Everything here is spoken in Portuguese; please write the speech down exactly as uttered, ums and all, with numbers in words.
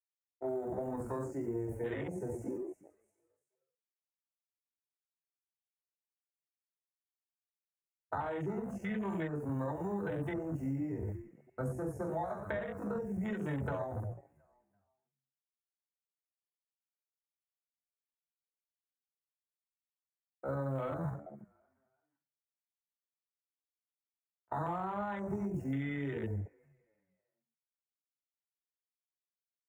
Ou como se fosse referência, assim? Argentino mesmo, não entendi. Você, você mora perto da divisa, então. Aham. Ah, entendi.